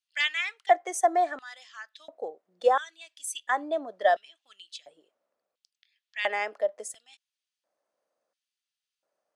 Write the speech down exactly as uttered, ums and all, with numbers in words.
प्राणायाम करते समय हमारे हाथों को ज्ञान या किसी अन्य मुद्रा में होनी चाहिए। प्राणायाम करते समय